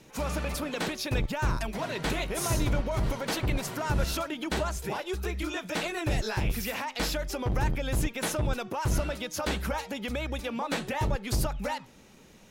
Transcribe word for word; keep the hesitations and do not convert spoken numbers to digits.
Crossing between the bitch and the guy, and what a dick. It might even work for a chicken that's fly, but shorty, you busted. Why you think you live the internet life? Cause your hat and shirts are miraculous, seeking someone to buy some of your tummy crap that you made with your mom and dad while you suck rap.